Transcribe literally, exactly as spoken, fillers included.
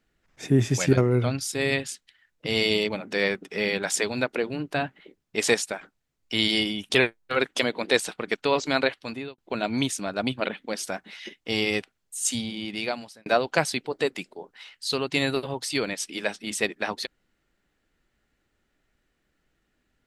Sí, sí, sí, Bueno, a ver. entonces, eh, bueno, te- eh, la segunda pregunta es esta. Y quiero ver qué me contestas, porque todos me han respondido con la misma, la misma respuesta. Eh, si, digamos, en dado caso hipotético, solo tienes dos opciones y las, y se- las opciones